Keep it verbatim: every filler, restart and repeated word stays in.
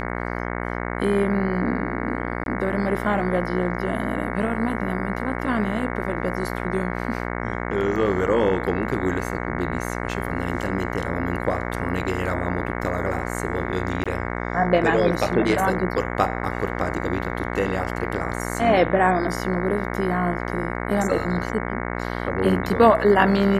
e um, dovremmo rifare un viaggio del genere, però ormai teniamo ventiquattro anni e poi fare il viaggio studio. Lo so, però comunque quello è stato bellissimo, cioè fondamentalmente eravamo in quattro, non è che eravamo tutta la classe, voglio dire. Vabbè, però ma il fatto di essere accorpa- accorpati, capito, a tutte le altre classi. Eh, bravo, ma siamo pure tutti gli altri. E vabbè, esatto. E tipo la mini